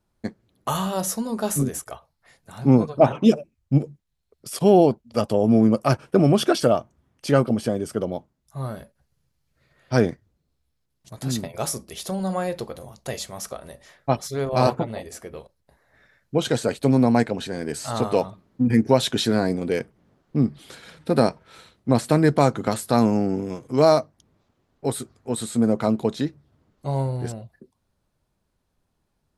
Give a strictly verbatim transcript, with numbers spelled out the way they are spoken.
ああ、そのガうん。スですか。なるうん。あ、ほどな。いや、むそうだと思います。あ、でももしかしたら違うかもしれないですけども。はい。はい。まあ、確かにうん。ガスって人の名前とかでもあったりしますからね。まあ、あ、それはわあ、かんないですけど。もしかしたら人の名前かもしれないです。ちょっと、あね詳しく知らないので。うん。ただ、まあ、スタンレーパークガスタウンはおす、おすすめの観光地あ、うです。ん。